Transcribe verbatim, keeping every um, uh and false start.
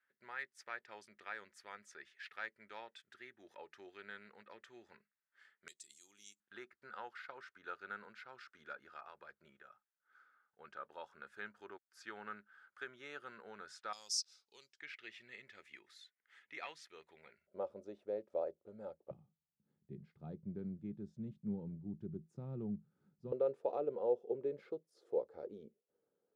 Mai zweitausenddreiundzwanzig streiken dort Drehbuchautorinnen und Autoren. Mitte Juli legten auch Schauspielerinnen und Schauspieler ihre Arbeit nieder. Unterbrochene Filmproduktionen, Premieren ohne Stars und gestrichene Interviews. Die Auswirkungen machen sich weltweit bemerkbar. Den Streikenden geht es nicht nur um gute Bezahlung, sondern vor allem auch um den Schutz vor K I.